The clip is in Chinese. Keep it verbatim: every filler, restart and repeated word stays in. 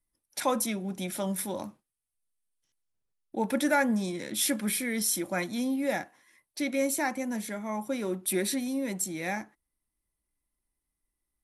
超级无敌丰富。我不知道你是不是喜欢音乐，这边夏天的时候会有爵士音乐节。